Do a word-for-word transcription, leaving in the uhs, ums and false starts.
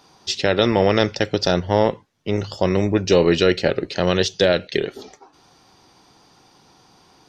کردن مامانم تک و تنها این خانم رو جابجا کرد و کمرش درد گرفت.